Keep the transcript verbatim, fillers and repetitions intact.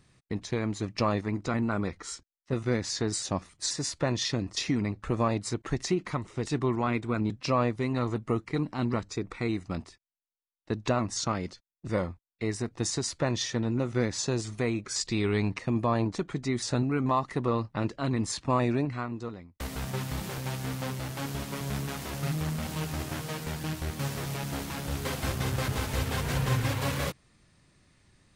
In terms of driving dynamics, the Versa's soft suspension tuning provides a pretty comfortable ride when you're driving over broken and rutted pavement. The downside, though, is that the suspension and the Versa's vague steering combine to produce unremarkable and uninspiring handling.